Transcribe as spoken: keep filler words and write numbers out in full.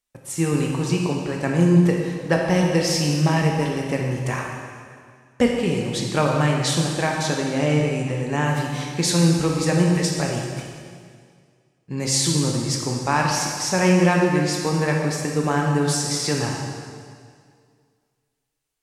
azioni così completamente da perdersi in mare per l'eternità. Perché non si trova mai nessuna traccia degli aerei e delle navi che sono improvvisamente spariti? Nessuno degli scomparsi sarà in grado di rispondere a queste domande ossessionanti.